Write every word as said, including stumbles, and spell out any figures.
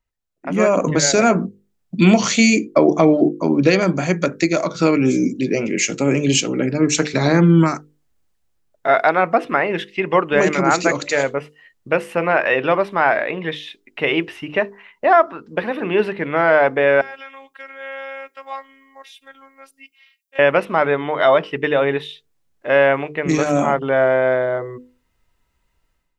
عايز اقول يا بس لك. انا مخي او او او دايما بحب اتجه اكتر لل- للانجليش، اعتبر الانجليش او الاجنبي بشكل عام. آه، انا بسمع انجلش كتير برضو هم يعني من يكبوا في عندك، آه، اكتر. بس بس انا اللي هو بسمع انجلش كئيب سيكا، يعني ب- بخلاف الميوزك ان انا ب... اعلان ووكر، آه، طبعا مارشميلو والناس دي. آه، بسمع ل- اوقات لبيلي ايليش. آه، ممكن بسمع يا ل